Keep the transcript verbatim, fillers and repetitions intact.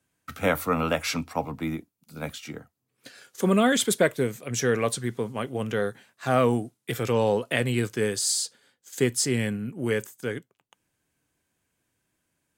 prepare for an election probably the next year. From an Irish perspective, I'm sure lots of people might wonder how, if at all, any of this fits in with the